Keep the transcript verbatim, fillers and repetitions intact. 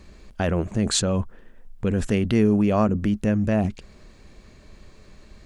I don't think so, but if they do, we ought to beat them back.